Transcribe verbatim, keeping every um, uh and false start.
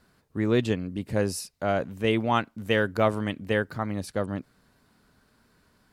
religion because uh, they want their government, their communist government,